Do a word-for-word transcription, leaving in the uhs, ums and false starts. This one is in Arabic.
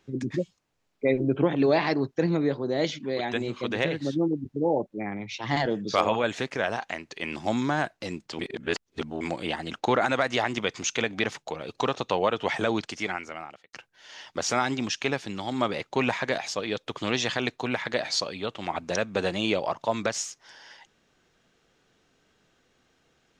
كانت بتروح كانت بتروح لواحد والتاني ما بياخدهاش، ب- والتاني ما يعني كانت بتاخد ما خدهاش. بينهم البطولات، يعني مش عارف فهو بصراحه. الفكره، لا انت ان هما انتوا بتبقوا م- يعني الكوره، انا بقى دي عندي بقت مشكله كبيره في الكوره. الكوره تطورت وحلوت كتير عن زمان على فكره، بس انا عندي مشكله في ان هما بقت كل حاجه احصائيات. التكنولوجيا خلت كل حاجه احصائيات ومعدلات بدنيه وارقام بس.